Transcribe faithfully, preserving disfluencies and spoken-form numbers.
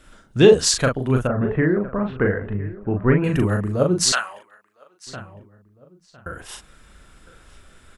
This, coupled with our material prosperity, will bring into our beloved sound earth.